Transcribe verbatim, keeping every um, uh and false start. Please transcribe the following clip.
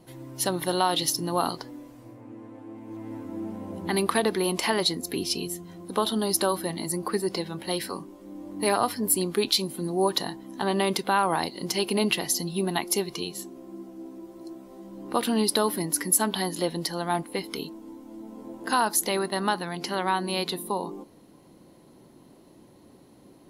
some of the largest in the world. An incredibly intelligent species, the bottlenose dolphin is inquisitive and playful. They are often seen breaching from the water and are known to bow ride and take an interest in human activities. Bottlenose dolphins can sometimes live until around fifty. Calves stay with their mother until around the age of four.